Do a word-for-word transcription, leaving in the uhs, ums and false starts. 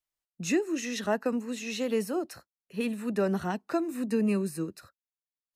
Dieu vous jugera comme vous jugez les autres, et il vous donnera comme vous donnez aux autres.